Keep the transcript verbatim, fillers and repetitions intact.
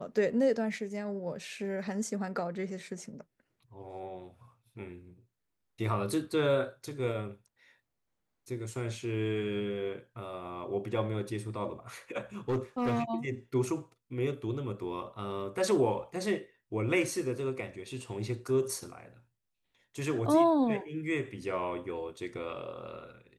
哦，对，那段时间我是很喜欢搞这些事情的。哦，嗯，挺好的。这这这个这个算是呃我比较没有接触到的吧。我本身自嗯，己读书没有读那么多，呃，但是我但是我类似的这个感觉是从一些歌词来的。就是我自己对哦，音乐比较有这个